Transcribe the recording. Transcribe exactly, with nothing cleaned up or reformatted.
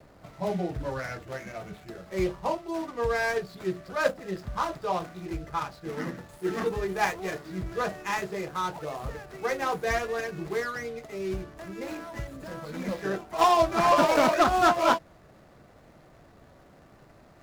humbled Mraz right now this year. A humbled Mraz. He is dressed in his hot dog eating costume. If you believe that, yes, he's dressed as a hot dog. Right now, Badlands wearing a Nathan t-shirt. Oh no!